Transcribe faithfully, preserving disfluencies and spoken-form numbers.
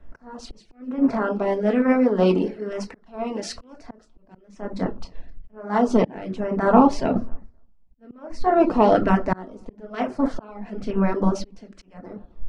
class was formed in town by a literary lady who is preparing a school textbook on the subject, and Eliza and I joined that also. The most I recall about that is the delightful flower hunting rambles we took together.